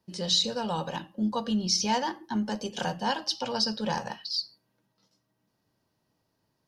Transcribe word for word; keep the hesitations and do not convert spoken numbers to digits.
La realització de l'obra, un cop iniciada, han patit retards per les aturades.